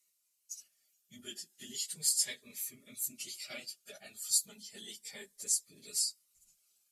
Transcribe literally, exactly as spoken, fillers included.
Über die Belichtungszeit und Filmempfindlichkeit beeinflusst man die Helligkeit des Bildes.